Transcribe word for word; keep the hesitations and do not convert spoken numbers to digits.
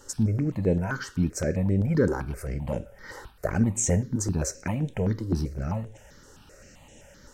Minute der Nachspielzeit eine Niederlage verhindern. Damit senden sie das eindeutige Signal,